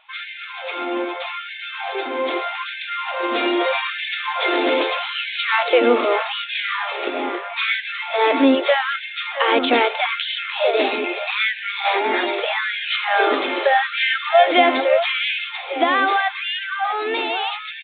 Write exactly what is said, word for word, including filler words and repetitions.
Tried to hold me down, let me go. I tried to keep it in, never let my feelings show. But it was yesterday, that was the only